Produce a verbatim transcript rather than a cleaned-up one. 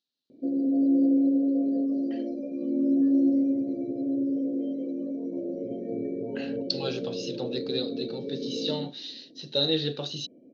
Moi, je participe dans des, des compétitions. Cette année, j'ai participé